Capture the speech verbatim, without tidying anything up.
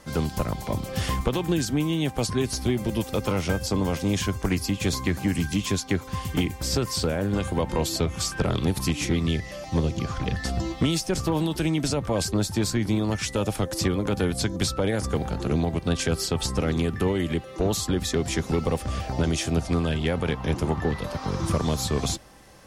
Трампом. Подобные изменения впоследствии будут отражаться на важнейших политических, юридических и социальных вопросах страны в течение многих лет. Министерство внутренней безопасности Соединенных Штатов активно готовится к беспорядкам, которые могут начаться в стране до или после всеобщих выборов, намеченных на ноябрь этого года. Такую информацию